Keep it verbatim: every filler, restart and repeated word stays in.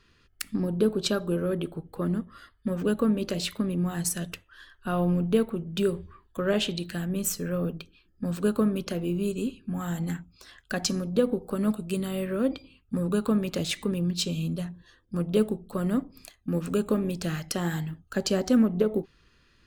mudde ku Kyaggwe Road ku kkono muvugeko mita kikumi mu asatu. Awo mudde ku ddyo ku Rashid Khamisi Road muvugeko mita bibiri mu ana. Kati mudde ku kkono ku Ginale Road muvugeko mita kikumi mu kyenda. Mudde ku kkono muvugeko mita ataano. Kati ate mudde ku